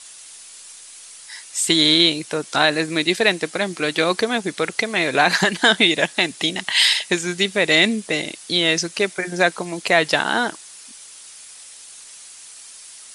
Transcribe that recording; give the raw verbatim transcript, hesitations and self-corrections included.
Sí, total, es muy diferente. Por ejemplo, yo que me fui porque me dio la gana de ir a Argentina, eso es diferente. Y eso que, pues, o sea, como que allá